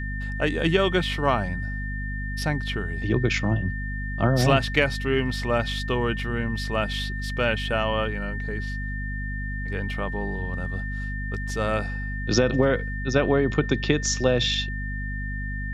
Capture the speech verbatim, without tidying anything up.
A, a yoga shrine. Sanctuary. A yoga shrine. All right. Slash guest room, slash storage room, slash spare shower, you know, in case I get in trouble or whatever. But uh, is that where is that where you put the kids slash